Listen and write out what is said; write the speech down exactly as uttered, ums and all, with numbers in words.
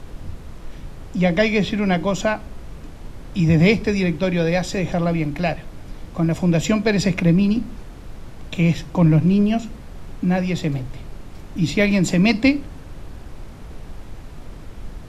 Y acá hay que decir una cosa, y desde este directorio de A C E dejarla bien clara. Con la Fundación Pérez Escremini, que es con los niños, nadie se mete. Y si alguien se mete,